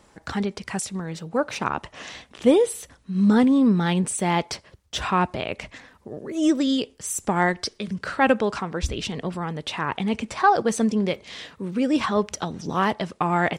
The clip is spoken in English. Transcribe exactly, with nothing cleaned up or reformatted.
content to customers workshop, this money mindset topic really sparked incredible conversation over on the chat. And I could tell it was something that really helped a lot of our